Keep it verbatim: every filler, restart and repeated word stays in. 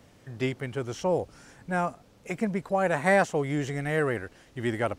deep into the soil. Now, it can be quite a hassle using an aerator. You've either got to